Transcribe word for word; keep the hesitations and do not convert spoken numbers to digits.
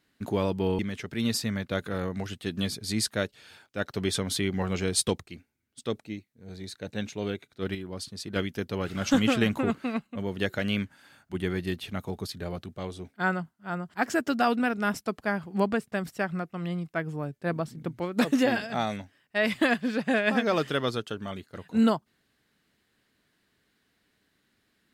alebo čo prinesieme, tak môžete dnes získať. Takto by som si možno, že stopky. Stopky získa ten človek, ktorý vlastne si dá vytetovať našu myšlienku, lebo vďaka ním bude vedieť, nakoľko si dáva tú pauzu. Áno, áno. Ak sa to dá odmerať na stopkách, vôbec ten vzťah na tom není tak zle. Treba si to povedať. Okay, áno. Hej, že... Tak ale treba začať malých krokov. No.